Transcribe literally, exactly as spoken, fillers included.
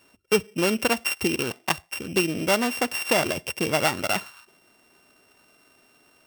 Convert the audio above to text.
uppmuntrat till att binda någon slags kärlek till varandra.